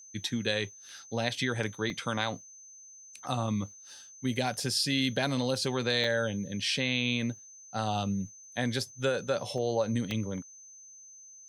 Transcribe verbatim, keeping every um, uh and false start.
two day last year, had a great turnout. Um, we got to see Ben and Alyssa were there, and, and Shane, um, and just the, the whole New England.